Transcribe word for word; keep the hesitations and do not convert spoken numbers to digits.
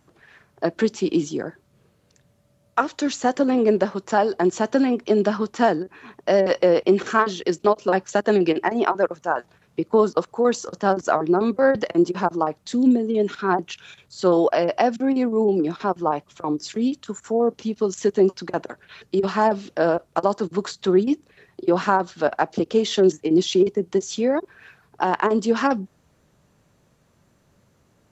uh, pretty easier. After settling in the hotel, and settling in the hotel uh, uh, in Hajj is not like settling in any other hotel, because of course hotels are numbered and you have like two million Hajj. So uh, every room you have like from three to four people sitting together. You have uh, a lot of books to read. You have uh, applications initiated this year, uh, and you have